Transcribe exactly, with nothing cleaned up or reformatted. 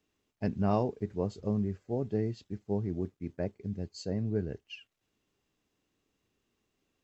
And now it was only four days before he would be back in that same village.